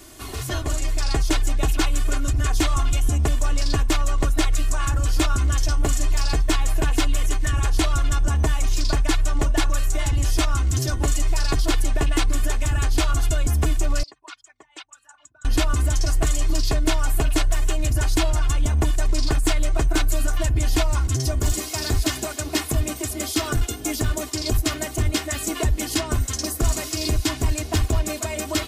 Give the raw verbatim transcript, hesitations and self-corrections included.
Все будет хорошо, тебя свои пырнут ножом. Если ты болен на голову, значит вооружен. Наша музыка рождает, сразу лезет на рожон. Обладающий богатством, удовольствия лишен. Все будет хорошо, тебя найдут за гаражом. Что испытывает Бош, когда его зовут бомжом? Завтра станет лучше, но солнце так и не взошло. А я будто бы в Марселе под французов на Пежо. Все будет хорошо, в строгом костюме ты смешон. Пижаму перед сном натянет на себя пижон. Мы снова перепутали топон и боевой